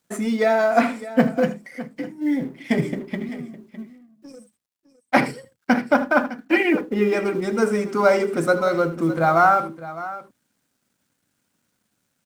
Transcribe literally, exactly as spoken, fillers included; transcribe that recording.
Sí, ya. Y ella durmiéndose y tú ahí empezando con tu trabajo.